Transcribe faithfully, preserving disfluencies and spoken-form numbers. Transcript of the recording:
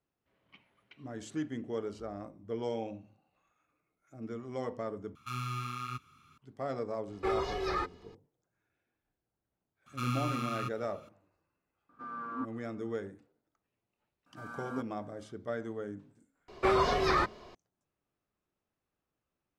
My sleeping quarters are below, on the lower part of the, the pilot house is the upper part of the boat. In the morning when I get up, when we're on the way, I call them up, I say, by the way,